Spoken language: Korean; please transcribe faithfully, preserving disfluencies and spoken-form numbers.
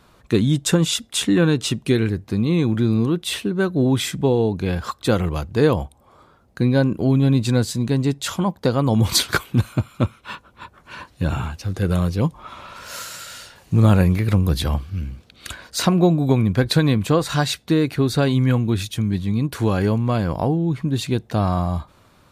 그러니까 이천십칠 년에 집계를 했더니 우리 돈으로 칠백오십억의 흑자를 봤대요. 그러니까 오 년이 지났으니까 이제 천억대가 넘었을 겁니다. 야, 참 대단하죠. 문화라는 게 그런 거죠. 음. 삼공구공 님, 백천님, 저 사십 대 교사 임용고시 준비 중인 두 아이 엄마예요. 아우, 힘드시겠다.